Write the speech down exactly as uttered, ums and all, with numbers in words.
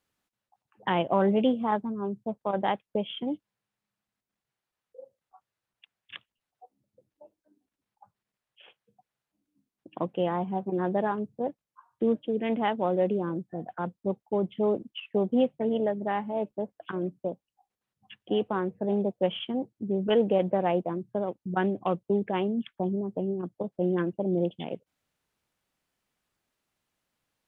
I already have an answer for that question. Okay, I have another answer. Two students have already answered. आप लोग को जो जो भी सही लग रहा है, just answer. Keep answering the question. You will get the right answer one or two times. कहीं ना कहीं आपको सही आंसर मिल जाएगा.